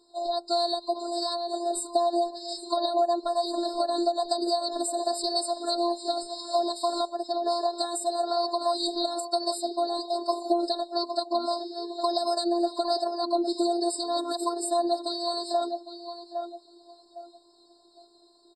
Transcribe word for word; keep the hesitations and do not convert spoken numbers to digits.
Todas las comunidades universitarias colaboran para ir mejorando la calidad de presentación de sus productos. Una forma por generar alcance el armado como islas, donde se ponen en conjunto los productos común, colaborando unos con otros, no compitiendo, sino reforzando esta idea de